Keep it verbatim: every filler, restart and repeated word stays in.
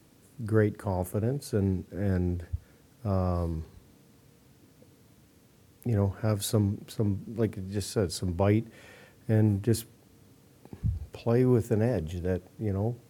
great confidence and and um, you know, have some some like I just said, some bite, and just play with an edge that, you know,